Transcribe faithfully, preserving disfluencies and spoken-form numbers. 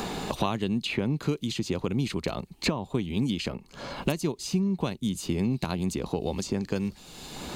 华人全科医师协会的秘书长赵慧云医生来就新冠疫情答疑解惑。我们先跟